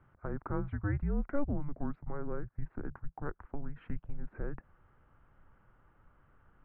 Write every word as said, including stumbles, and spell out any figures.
I've caused a great deal of trouble in the course of my life, he said, regretfully shaking his head.